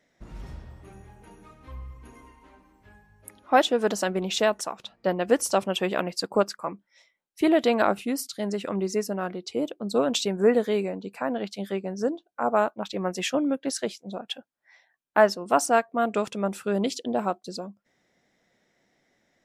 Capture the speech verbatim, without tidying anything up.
Heute wird es ein wenig scherzhaft, denn der Witz darf natürlich auch nicht zu kurz kommen. Viele Dinge auf Joost drehen sich um die Saisonalität und so entstehen wilde Regeln, die keine richtigen Regeln sind, aber nach denen man sich schon möglichst richten sollte. Also, was sagt man, durfte man früher nicht in der Hauptsaison?